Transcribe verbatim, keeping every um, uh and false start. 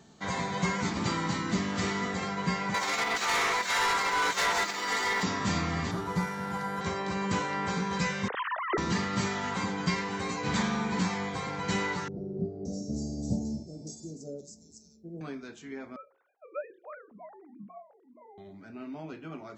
Feeling that you have a and I'm only doing like